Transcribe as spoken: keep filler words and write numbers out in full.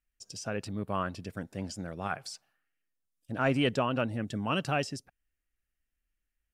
decided to move on to different things in their lives. An idea dawned on him to monetize his